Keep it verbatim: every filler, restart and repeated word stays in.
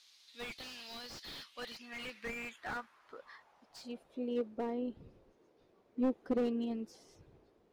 Wilton was originally built up chiefly by Ukrainians.